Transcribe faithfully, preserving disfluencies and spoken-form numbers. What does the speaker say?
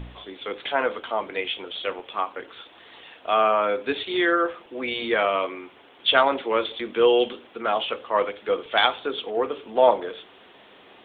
So it's kind of a combination of several topics. Uh, this year, we um, challenge was to build the mousetrap car that could go the fastest or the longest